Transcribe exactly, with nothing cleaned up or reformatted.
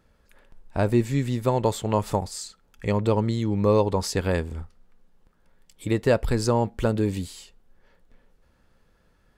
avait vu vivant dans son enfance et endormi ou mort dans ses rêves. Il était à présent plein de vie.